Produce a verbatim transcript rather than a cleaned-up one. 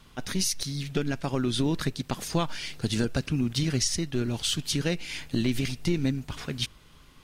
qui donnent la parole aux autres et qui parfois, quand ils ne veulent pas tout nous dire, essaient de leur soutirer les vérités, même parfois difficiles.